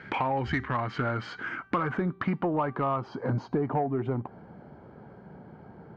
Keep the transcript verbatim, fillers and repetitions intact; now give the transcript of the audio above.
policy process, but I think people like us and stakeholders and